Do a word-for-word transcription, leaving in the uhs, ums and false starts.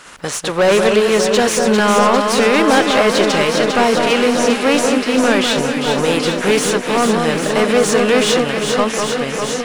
Mister Waverley is just now too much agitated by feelings of recent emotion for me to press upon him a resolution of consequence.